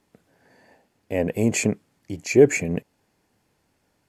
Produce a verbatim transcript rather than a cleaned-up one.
An ancient Egyptian